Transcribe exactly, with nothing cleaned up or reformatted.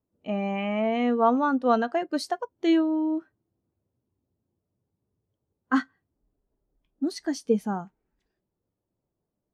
えー、ワンワンとは仲良くしたかったよ。あ、もしかしてさ、